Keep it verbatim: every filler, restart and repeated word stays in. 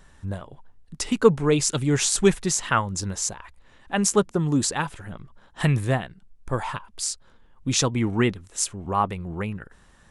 No, take a brace of your swiftest hounds in a sack, and slip them loose after him, and then, perhaps, we shall be rid of this robbing Reynard."